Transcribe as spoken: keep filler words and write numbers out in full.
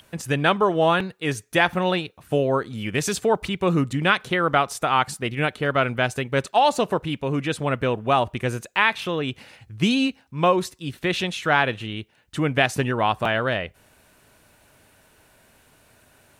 The number one is definitely for you. This is for people who do not care about stocks. They do not care about investing, but it's also for people who just want to build wealth because it's actually the most efficient strategy to invest in your Roth I R A.